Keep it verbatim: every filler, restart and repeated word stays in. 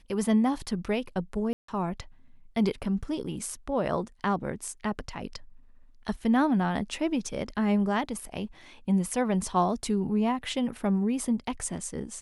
It was enough to break a boy's heart, and it completely spoiled Albert's appetite. A phenomenon attributed, I am glad to say, in the servants' hall to reaction from recent excesses.